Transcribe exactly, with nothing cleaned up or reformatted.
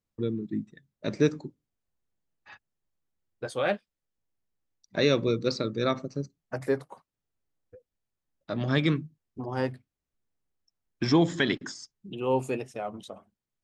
ريال مدريد يعني اتلتيكو. ده سؤال. ايوه ب- بسأل بيلعب في اتلتيكو. اتلتيكو. مهاجم. مهاجم. جو فيليكس. جو فيليكس يا عم صح.